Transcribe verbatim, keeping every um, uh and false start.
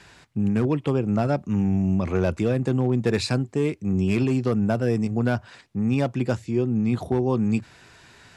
No he vuelto a ver nada mm, relativamente nuevo interesante, ni he leído nada de ninguna ni aplicación, ni juego, ni